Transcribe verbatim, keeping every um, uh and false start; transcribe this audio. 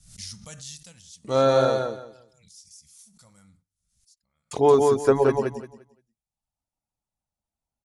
Je joue pas digital, je dis, mais ouais. C'est c'est fou quand même. C'est quand même- Trop, c'est tellement ridicule.